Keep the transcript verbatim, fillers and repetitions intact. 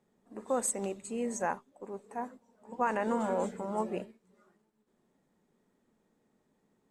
rwose nibyiza kuruta kubana numuntu mubi